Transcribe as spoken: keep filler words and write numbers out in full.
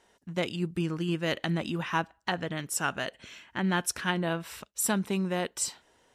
that you believe it and that you have evidence of it. And that's kind of something that